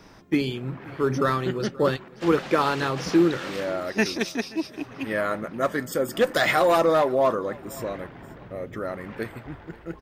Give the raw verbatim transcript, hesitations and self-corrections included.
theme for Drowning was playing, would have gotten out sooner. Yeah, yeah. Nothing says "get the hell out of that water" like the Sonic uh, Drowning theme.